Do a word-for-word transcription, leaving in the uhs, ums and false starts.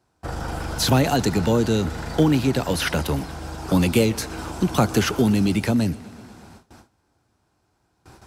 Zwei alte Gebäude, ohne jede Ausstattung, ohne Geld und praktisch ohne Medikamente.